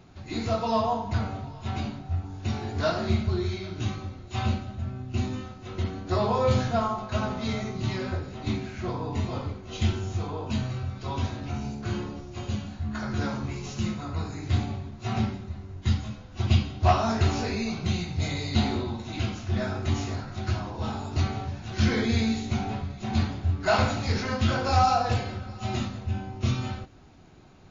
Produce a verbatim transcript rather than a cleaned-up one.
и заблом, да и пыль. Твой храм каменья и шепот часов, тот миг, когда вместе мы были. Пальцы не имеют и взгляд зеркала. Жизнь, как снежинка даль.